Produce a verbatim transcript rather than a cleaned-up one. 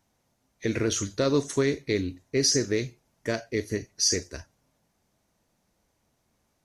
El resultado fue el S D Kfz.